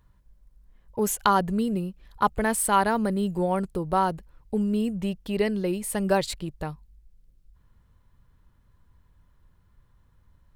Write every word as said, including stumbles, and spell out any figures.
ਉਸ ਆਦਮੀ ਨੇ ਆਪਣਾ ਸਾਰਾ ਮਨੀ ਗੁਆਉਣ ਤੋਂ ਬਾਅਦ ਉਮੀਦ ਦੀ ਕਿਰਨ ਲਈ ਸੰਘਰਸ਼ ਕੀਤਾ।